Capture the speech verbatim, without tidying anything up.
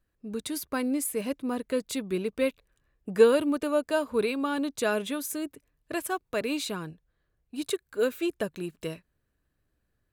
بہٕ چھس پننہ صحت مرکز چہ بلہ پیٹھ غیر متوقع ہُریمانہ چارجو سۭتۍ رژھاہ پریشان۔ یہ چھ کٲفی تکلیف دہ۔